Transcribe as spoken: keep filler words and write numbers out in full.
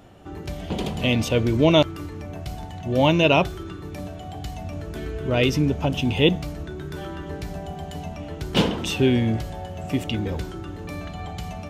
And so we want to wind that up, raising the punching head to fifty mil.